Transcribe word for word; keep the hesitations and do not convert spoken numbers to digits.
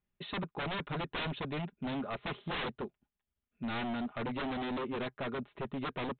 ದೇಶದ ಕೊನೆ ಫಲಿತಾಂಶದಿಂದ ನಂಗೆ ಅಸಹ್ಯ ಆಯ್ತು. ನಾನ್ ನನ್ನ ಅಡುಗೆ ಮನೆಯಲ್ಲೇ ಇರಕ್ಕಾಗದ ಸ್ಥಿತಿಗೆ ತಲುಪ